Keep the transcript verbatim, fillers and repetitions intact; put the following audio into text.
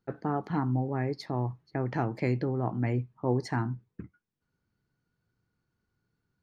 爆棚冇位坐，由頭企到落尾，好慘